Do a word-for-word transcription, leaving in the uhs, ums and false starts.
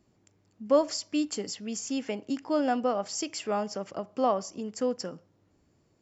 both speeches received an equal number of six rounds of applause in total